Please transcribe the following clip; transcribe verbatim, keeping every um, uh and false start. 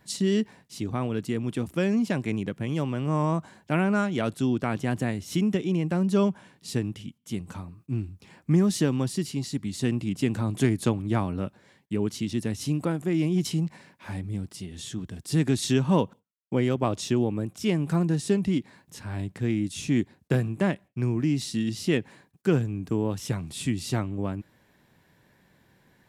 吃，喜欢我的节目就分享给你的朋友们哦。当然啦，也要祝大家在新的一年当中身体健康。嗯，没有什么事情是比身体健康最重要了，尤其是在新冠肺炎疫情还没有结束的这个时候，唯有保持我们健康的身体，才可以去等待、努力实现更多想去想玩。